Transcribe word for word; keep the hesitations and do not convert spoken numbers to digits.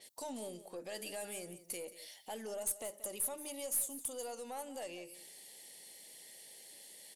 Comunque, praticamente, allora aspetta, rifammi il riassunto della domanda che